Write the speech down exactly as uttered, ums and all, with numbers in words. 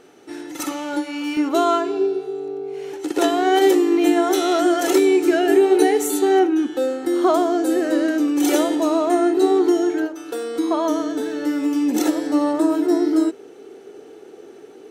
Vay vay, ben yari görmesem halim yaman olur, halim yaman olur.